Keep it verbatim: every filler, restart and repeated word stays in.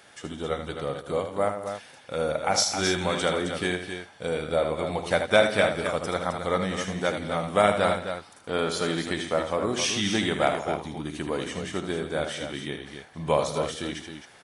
شروع دارن به دادگاه و اصل ماجرایی که در واقع مکدر کرده خاطر همکاران ایشون در ایران و در سایر کشورها رو شیوه برخوردی بوده که با ایشون شده در شیوه بازداشتش.